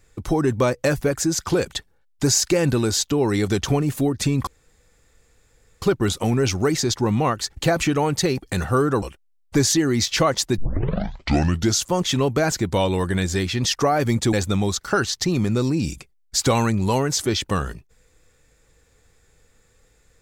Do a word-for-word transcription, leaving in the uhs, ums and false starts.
Reported by F X's Clipped, the scandalous story of the twenty fourteen Clippers owner's racist remarks captured on tape and heard. The series charts the dysfunctional basketball organization striving to as the most cursed team in the league. Starring Lawrence Fishburne.